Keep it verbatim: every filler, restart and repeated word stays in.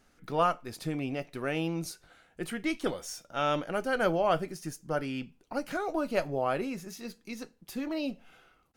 glut, there's too many nectarines. It's ridiculous. Um, and I don't know why. I think it's just bloody... I can't work out why it is. It's just... Is it too many